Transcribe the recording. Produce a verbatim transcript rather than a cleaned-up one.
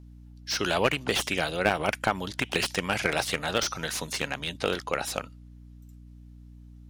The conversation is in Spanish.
Su labor investigadora abarca múltiples temas relacionados con el funcionamiento del corazón.